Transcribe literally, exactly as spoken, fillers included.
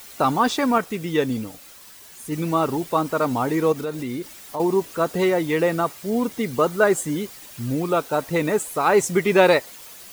ತಮಾಷೆ ಮಾಡ್ತಿದೀಯ ನೀನು. ಸಿನಿಮಾ ರೂಪಾಂತರ ಮಾಡಿರೋದ್ರಲ್ಲಿ ಅವರು ಕಥೆಯ ಎಳೆನ ಪೂರ್ತಿ ಬದ್ಲಾಯಿಸಿ ಮೂಲ ಕಥೆನೇ ಸಾಯಿಸ್ಬಿಟ್ಟಿದ್ದಾರೆ.